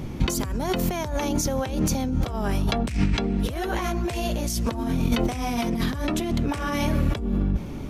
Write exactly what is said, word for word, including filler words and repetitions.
Summer feelings are waiting, boy. You and me is more than a hundred miles.